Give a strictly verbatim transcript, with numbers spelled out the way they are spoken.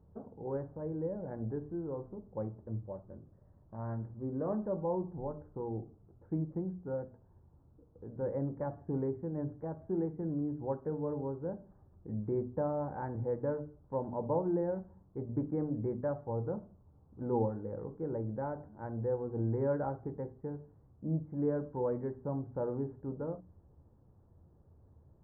O S I layer, and this is also quite important. And we learnt about what, so three things, that the encapsulation. Encapsulation means whatever was the data and header from above layer, it became data for the lower layer, okay, like that. And there was a layered architecture. Each layer provided some service to the